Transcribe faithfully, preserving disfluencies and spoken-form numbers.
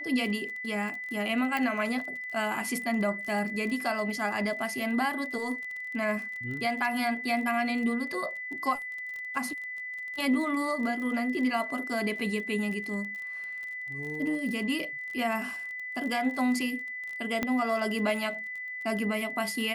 tuh jadi ya ya emang kan namanya uh, asisten dokter. Jadi kalau misal ada pasien baru tuh, nah hmm. yang tangan yang tanganin dulu tuh kok aslinya dulu, baru nanti dilapor ke D P J P-nya gitu. Oh. Aduh, jadi ya tergantung sih, tergantung kalau lagi banyak lagi banyak pasien